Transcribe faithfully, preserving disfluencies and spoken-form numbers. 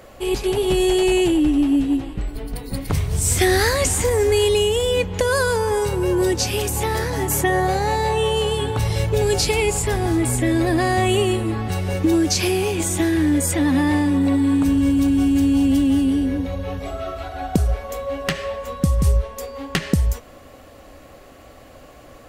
सांस मिली तो मुझे सांस आई, मुझे सांस आई, मुझे सांस आई।